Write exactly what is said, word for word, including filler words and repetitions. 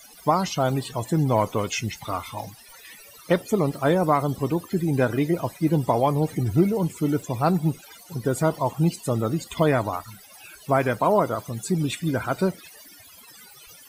wahrscheinlich aus dem norddeutschen Sprachraum. Äpfel und Eier waren Produkte, die in der Regel auf jedem Bauernhof in Hülle und Fülle vorhanden und deshalb auch nicht sonderlich teuer waren. Weil der Bauer davon ziemlich viele hatte,